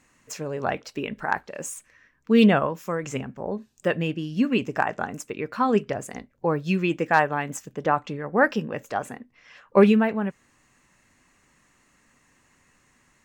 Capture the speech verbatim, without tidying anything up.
it's really like to be in practice. We know, for example, that maybe you read the guidelines, but your colleague doesn't, or you read the guidelines, but the doctor you're working with doesn't, or you might want to